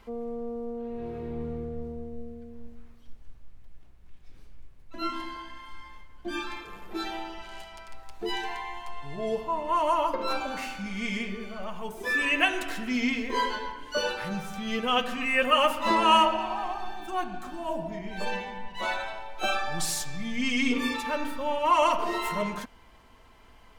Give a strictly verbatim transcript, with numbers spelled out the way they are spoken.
Oh, how here, how thin and clear, and thinner, clearer farther going. Oh, sweet and far from